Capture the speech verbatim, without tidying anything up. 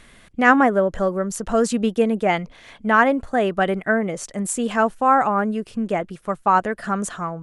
Now, my little pilgrim, suppose you begin again, not in play but in earnest, and see how far on you can get before father comes home.